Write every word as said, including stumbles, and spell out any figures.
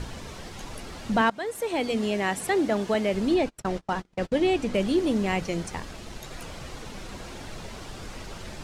Babansu Helen yana son dangwalar miyar tankwa da biredi dalilin yajinta.